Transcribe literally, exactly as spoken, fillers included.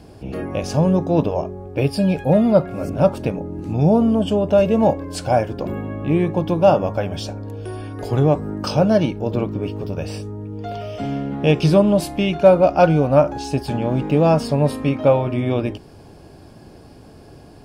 サウンドコードは別に音楽がなくても無音の状態でも使えるということが分かりました。これはかなり驚くべきことです。えー、既存のスピーカーがあるような施設においてはそのスピーカーを流用でき